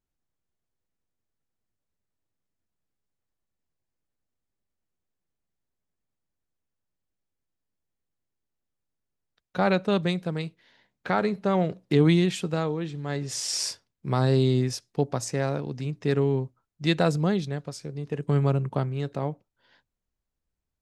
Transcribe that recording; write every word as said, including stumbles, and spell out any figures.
Cara, eu tô bem também. Cara, então, eu ia estudar hoje, mas, mas, pô, passei a- o dia inteiro, Dia das Mães, né? Passei o dia inteiro comemorando com a minha e tal.